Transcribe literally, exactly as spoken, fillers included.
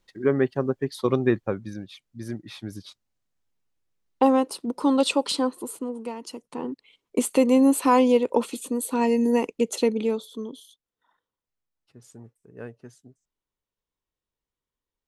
Çevre mekanda pek sorun değil tabii bizim için, bizim işimiz için. Evet, bu konuda çok şanslısınız gerçekten. İstediğiniz her yeri ofisiniz haline getirebiliyorsunuz. Kesinlikle. Yani kesinlikle.